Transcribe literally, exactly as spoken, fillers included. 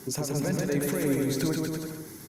was invented a phrase to